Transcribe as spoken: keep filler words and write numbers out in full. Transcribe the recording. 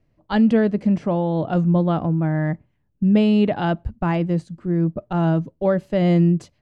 under the control of Mullah Omar, made up by this group of orphaned